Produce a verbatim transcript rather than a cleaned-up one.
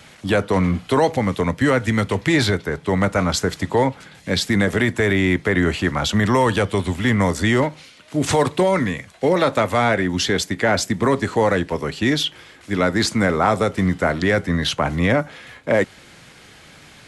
για τον τρόπο με τον οποίο αντιμετωπίζεται το μεταναστευτικό στην ευρύτερη περιοχή μας. Μιλώ για το Δουβλίνο δύο, που φορτώνει όλα τα βάρη ουσιαστικά στην πρώτη χώρα υποδοχής, δηλαδή στην Ελλάδα, την Ιταλία, την Ισπανία.